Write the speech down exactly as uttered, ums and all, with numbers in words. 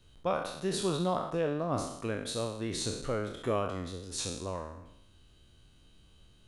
But this was not their last glimpse of the supposed guardians of the Saint Laurent.